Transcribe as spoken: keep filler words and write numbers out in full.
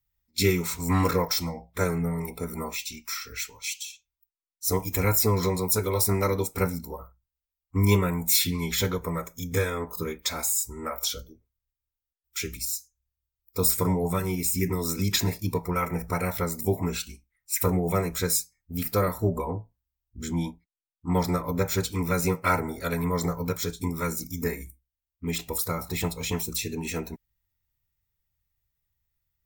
dziejów w mroczną, pełną niepewności przyszłość. Są iteracją rządzącego losem narodów prawidła. Nie ma nic silniejszego ponad ideę, której czas nadszedł. Przypis. To sformułowanie jest jedną z licznych i popularnych parafraz dwóch myśli, sformułowanej przez Wiktora Hugo. Brzmi: można odeprzeć inwazję armii, ale nie można odeprzeć inwazji idei. Myśl powstała w tysiąc osiemset siedemdziesiątym